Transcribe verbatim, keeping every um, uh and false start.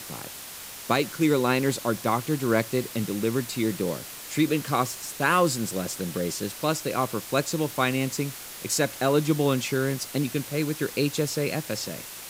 five. Bite Clear aligners are doctor-directed and delivered to your door. Treatment costs thousands less than braces, plus they offer flexible financing, accept eligible insurance, and you can pay with your H S A F S A.